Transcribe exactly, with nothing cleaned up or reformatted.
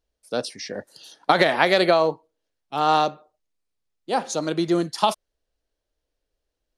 That's for sure. Okay, I got to go. Uh, yeah, so I'm going to be doing tough.